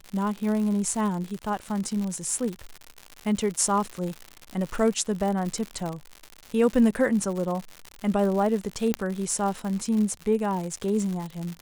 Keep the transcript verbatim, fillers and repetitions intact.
Not hearing any sound, he thought Fantine was asleep, entered softly, and approached the bed on tiptoe. He opened the curtains a little, and by the light of the taper he saw Fantine's big eyes gazing at him.